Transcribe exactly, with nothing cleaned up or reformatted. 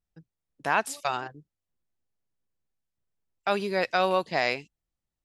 That's fun. Oh, you guys, oh, okay.